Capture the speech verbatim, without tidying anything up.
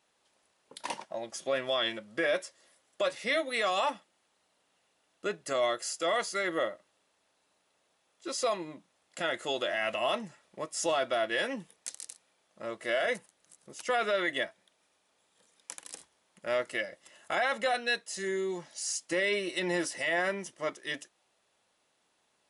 I'll explain why in a bit. But here we are. The Dark Starsaber. Just something kind of cool to add on. Let's slide that in. Okay. Let's try that again. Okay. I have gotten it to stay in his hand, but it